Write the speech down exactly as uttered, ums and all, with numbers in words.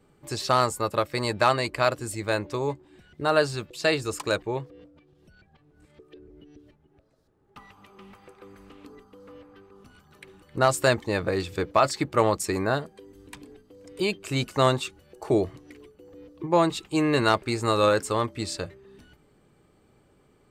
szans na trafienie danej karty z eventu, należy przejść do sklepu. Następnie wejść w paczki promocyjne i kliknąć Q bądź inny napis na dole, co wam pisze.